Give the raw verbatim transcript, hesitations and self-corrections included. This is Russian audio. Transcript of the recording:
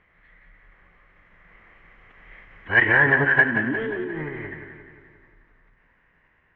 Пора на выходные.